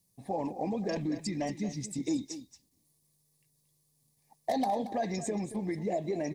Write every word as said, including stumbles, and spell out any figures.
four no omo graduate in nineteen sixty-eight and our pride in some so media nineteen